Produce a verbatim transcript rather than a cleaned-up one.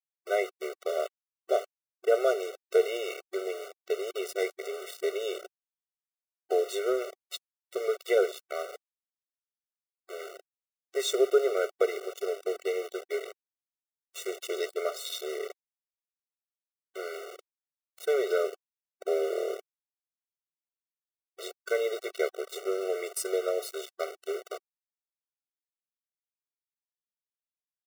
ないっていうか、まあ、山に行ったり、海に行ったり、サイクリングしたり、こう自分と向き合う時間、うん、で、仕事にもやっぱりもちろん東京にいるときより集中できますし、うん、そういう意味では、こう、実家にいるときはこう自分を見つめ直す時間というか、